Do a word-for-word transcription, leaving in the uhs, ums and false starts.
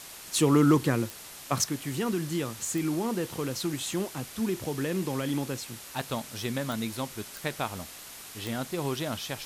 sur le local. Parce que tu viens de le dire, c'est loin d'être la solution à tous les problèmes dans l'alimentation. Attends, j'ai même un exemple très parlant. J'ai interrogé un chercheur